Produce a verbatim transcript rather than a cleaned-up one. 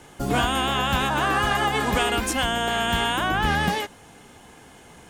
Right, right on time.